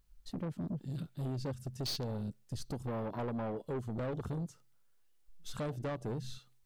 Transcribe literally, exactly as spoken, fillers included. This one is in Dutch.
daarvan. Ja, en je zegt het is, uh, het is toch wel allemaal overweldigend. Beschrijf dat eens.